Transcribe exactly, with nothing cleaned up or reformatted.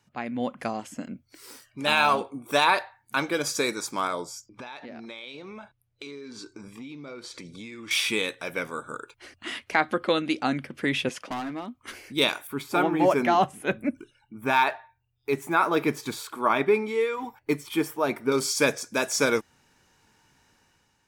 by Mort Garson. Now, um, that, I'm going to say this, Miles, that yeah. name is the most you shit I've ever heard. Capricorn the Uncapricious Climber? Yeah, for some or reason, Mort Garson. that, it's not like it's describing you, it's just like those sets, that set of